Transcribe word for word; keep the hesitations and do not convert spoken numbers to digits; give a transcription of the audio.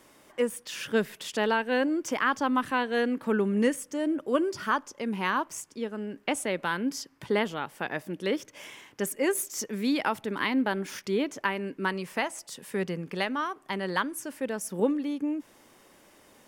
ist Schriftstellerin, Theatermacherin, Kolumnistin und hat im Herbst ihren Essayband Pleasure veröffentlicht. Das ist, wie auf dem Einband steht, ein Manifest für den Glamour, eine Lanze für das Rumliegen.